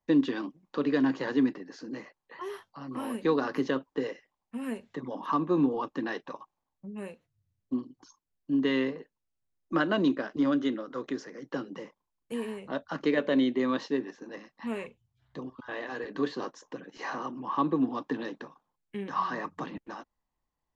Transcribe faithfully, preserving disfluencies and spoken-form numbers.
チュンチュン鳥が鳴き始めてですね、あの、はい、夜が明けちゃって、はい、でも半分も終わってないと。はい、うん、で、まあ、何人か日本人の同級生がいたんで、えー、あ明け方に電話してですね、はい、でお前あれどうしたっつったら、いやもう半分も終わってないと。うん、ああやっぱりな。